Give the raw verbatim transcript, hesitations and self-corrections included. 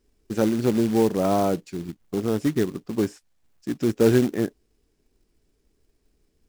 que salen son los borrachos y cosas así, que de pronto pues, si tú estás en, en-